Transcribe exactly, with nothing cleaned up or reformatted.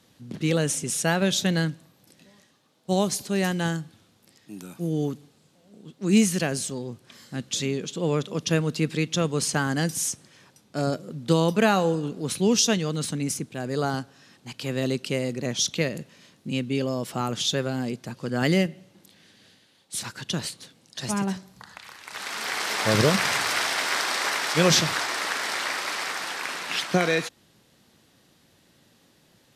Bila si savršena, postojana da. u, u izrazu, znači ovo o čemu ti je pričao Bosanac, dobra u, u slušanju, odnosno nisi pravila neke velike greške, nije bilo falševa i tako dalje. Svaka čast. Čestite. Hvala. Dobro. Miloša. Šta reći?